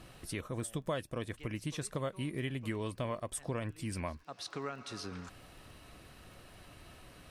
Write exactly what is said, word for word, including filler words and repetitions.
выступать против политического и религиозного обскурантизма.